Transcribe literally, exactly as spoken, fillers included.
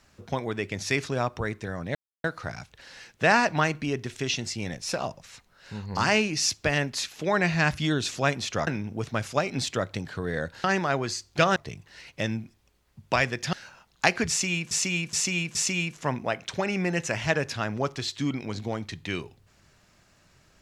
the point where they can safely operate their own air- aircraft, that might be a deficiency in itself. Mm-hmm. I spent four and a half years flight instructing with my flight instructing career. Time I was done, and by the time I could see see see see from like twenty minutes ahead of time what the student was going to do.